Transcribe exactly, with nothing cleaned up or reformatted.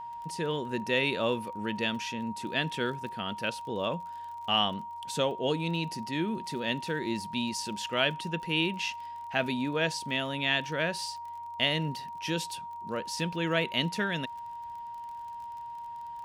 until the day of redemption to enter the contest below. Um, so all you need to do to enter is be subscribed to the page, have a U S mailing address, and just write, simply write enter in the